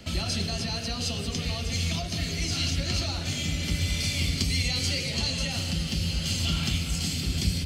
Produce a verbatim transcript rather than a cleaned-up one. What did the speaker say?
邀请大家将手中的毛巾高举，一起旋转，力量借给悍将。